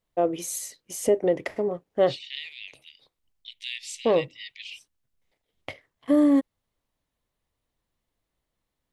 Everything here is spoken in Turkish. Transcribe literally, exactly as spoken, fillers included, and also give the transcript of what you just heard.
Ya his, hissetmedik ama. Heh. Şey vardı. Adı Efsane Hı. diye bir. Ha,